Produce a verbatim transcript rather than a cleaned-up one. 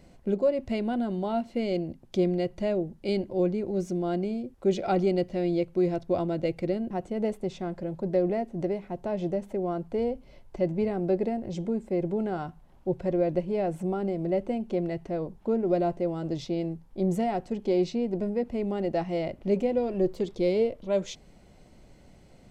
Li gorî peymana mafên kêmnetew ên olî û zimanî ku ji aliyê netewên Yekbûyî hatibû amadekirin, hatiye destnîşankirin ku dewlet divê heta ji destê wan tê tedbîran bigirin ji bo fêrbûna û perwerdehiya zimanê miletên kêmnetew ku li welatê wan dijîn. Îmzaya Tirkiyeyê jî di bin vê peymanê de heye. Li gelo li Tirkiyeyê rewş